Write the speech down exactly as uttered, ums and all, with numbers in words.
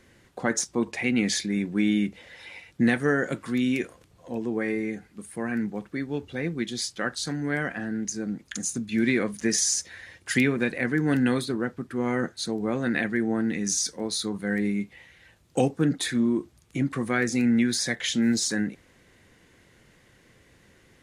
quite spontaneously. We never agree all the way beforehand what we will play. We just start somewhere, and um, it's the beauty of this trio that everyone knows the repertoire so well, and everyone is also very open to improvising new sections and